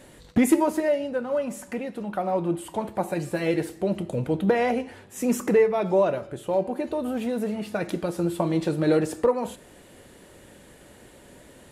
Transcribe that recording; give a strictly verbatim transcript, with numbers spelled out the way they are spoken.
E se você ainda não é inscrito no canal do desconto passagens aéreas ponto com ponto br, se inscreva agora, pessoal, porque todos os dias a gente está aqui passando somente as melhores promoções.